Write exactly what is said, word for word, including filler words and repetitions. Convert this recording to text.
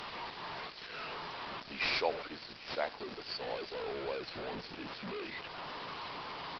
The shop is exactly the size I always wanted it to be.